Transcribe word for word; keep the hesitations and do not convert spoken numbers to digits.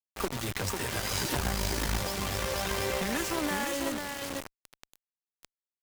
Olivier Castel. Le journal